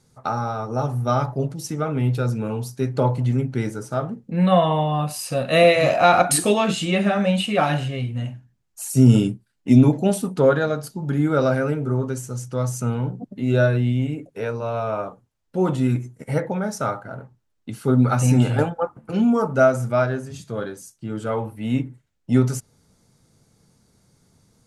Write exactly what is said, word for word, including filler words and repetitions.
a lavar compulsivamente as mãos, ter toque de limpeza, sabe? Nossa, é, a, a psicologia realmente age aí, né? Sim. E no consultório ela descobriu, ela relembrou dessa situação e aí ela pôde recomeçar, cara. E foi assim, é Entendi. uma, uma das várias histórias que eu já ouvi e outras